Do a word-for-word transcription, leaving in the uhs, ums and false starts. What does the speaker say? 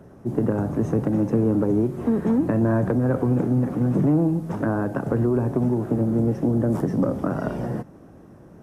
Kita dah selesaikan dengan cara yang baik. Mm-hmm. Dan uh, kami harap peminat-peminat Muslim uh, tak perlulah tunggu filem-filem mengundang kita sebab uh,